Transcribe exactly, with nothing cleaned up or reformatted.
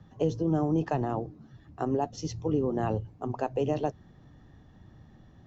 És d'una única nau, amb l'absis poligonal, amb capelles laterals.